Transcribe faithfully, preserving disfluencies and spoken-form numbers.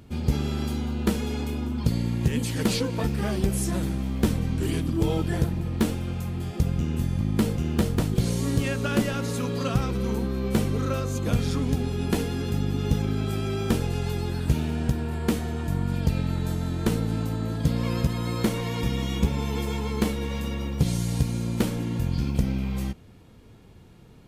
Ведь хочу покаяться перед Богом, не да я всю правду расскажу.